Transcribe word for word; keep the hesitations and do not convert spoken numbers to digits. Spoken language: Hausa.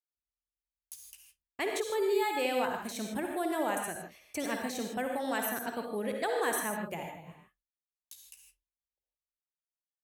An ci kwalliya da yawa a kashin farko na wasan, tun a kashin farkon wasan aka kori ɗan wasa guda ɗaya.